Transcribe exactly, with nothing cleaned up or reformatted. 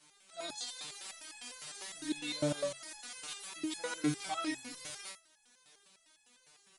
the uh, Return of Time.